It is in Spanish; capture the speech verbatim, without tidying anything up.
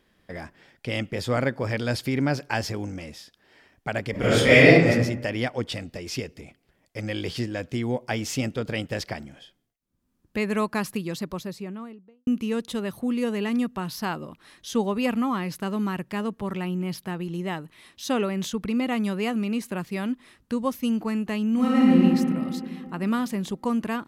que empezó a recoger las firmas hace un mes. Para que prospere necesitaría ochenta y siete. En el legislativo hay ciento treinta escaños. Pedro Castillo se posesionó el veintiocho de julio del año pasado. Su gobierno ha estado marcado por la inestabilidad. Solo en su primer año de administración tuvo cincuenta y nueve ministros. Además, en su contra